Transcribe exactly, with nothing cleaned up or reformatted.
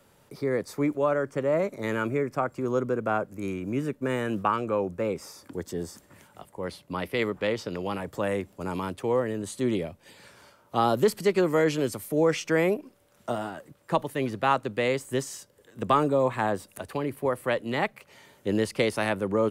here at Sweetwater today, and I'm here to talk to you a little bit about the Music Man Bongo bass, which is, of course, my favorite bass and the one I play when I'm on tour and in the studio. Uh, this particular version is a four-string. A uh, couple things about the bass. This, the bongo has a twenty-four fret neck. In this case, I have the Rose